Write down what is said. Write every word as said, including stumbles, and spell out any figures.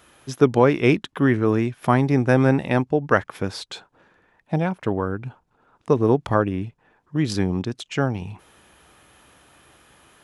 As the boy ate greedily, finding them an ample breakfast, and afterward the little party resumed its journey.